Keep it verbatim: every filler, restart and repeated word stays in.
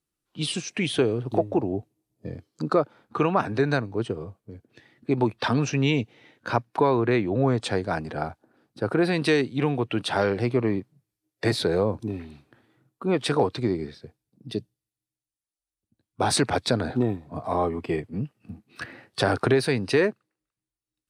있을 수도 있어요. 거꾸로. 네. 네. 그러니까 그러면 안 된다는 거죠. 네. 이게 뭐 단순히 갑과 을의 용어의 차이가 아니라 자 그래서 이제 이런 것도 잘 해결이 됐어요. 네. 그러니까 제가 어떻게 되겠어요? 이제 맛을 봤잖아요. 네. 아, 요게 음? 자 그래서 이제